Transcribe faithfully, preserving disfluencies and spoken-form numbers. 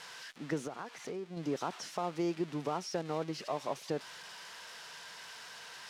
gesagt, eben die Radfahrwege. Du warst ja neulich auch auf der